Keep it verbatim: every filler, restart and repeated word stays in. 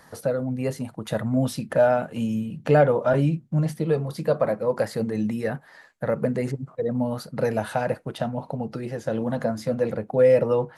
estar un día sin escuchar música y claro, hay un estilo de música para cada ocasión del día. De repente dicen que queremos relajar, escuchamos como tú dices alguna canción del recuerdo